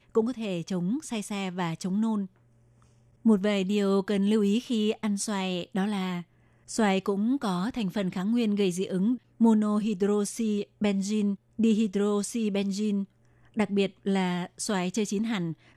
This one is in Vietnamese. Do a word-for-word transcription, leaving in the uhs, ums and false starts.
cũng có thể chống say xe và chống nôn. Một vài điều cần lưu ý khi ăn xoài đó là xoài cũng có thành phần kháng nguyên gây dị ứng monohydroxybenzene, dihydroxybenzene. Đặc biệt là xoài chưa chín hẳn